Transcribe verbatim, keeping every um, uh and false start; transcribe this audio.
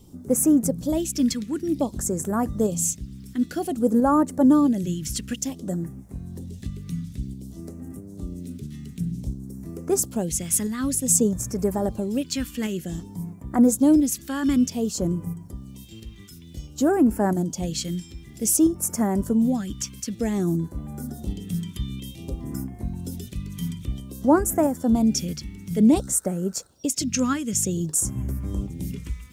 The seeds are placed into wooden boxes like this and covered with large banana leaves to protect them. This process allows the seeds to develop a richer flavour and is known as fermentation. During fermentation, the seeds turn from white to brown. Once they are fermented, the next stage is to dry the seeds.